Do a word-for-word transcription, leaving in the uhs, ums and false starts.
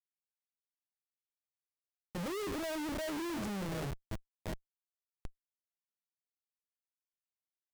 Выиграл Евровидение.